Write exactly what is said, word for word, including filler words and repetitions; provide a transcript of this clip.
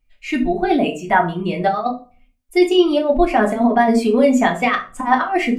是不会累积到明年的哦。最近也有不少小伙伴询问小夏，才二十